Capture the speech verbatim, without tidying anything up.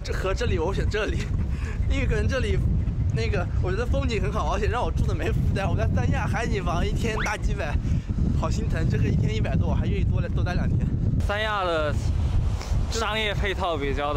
这和这里我选这里，因为可能这里那个我觉得风景很好，而且让我住的没负担。我在三亚海景房一天大几百，好心疼。这个一天一百多，我还愿意多多待两天。三亚的商业配套比较的。